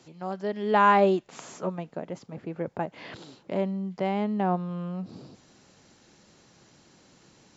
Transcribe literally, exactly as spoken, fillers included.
Northern Lights. Oh my god, that's my favourite part. And then um